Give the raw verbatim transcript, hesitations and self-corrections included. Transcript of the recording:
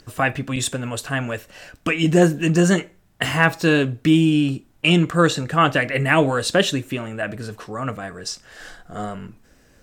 the five people you spend the most time with. But it, does, it doesn't have to be in-person contact, and now we're especially feeling that because of coronavirus. Um,